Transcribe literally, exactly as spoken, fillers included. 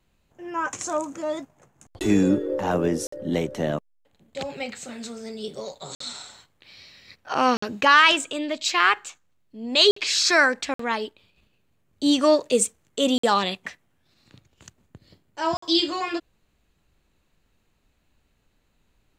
Not so good. Two hours later. Don't make friends with an eagle. Ugh. Uh, guys in the chat, make sure to write, eagle is idiotic. Oh, eagle in the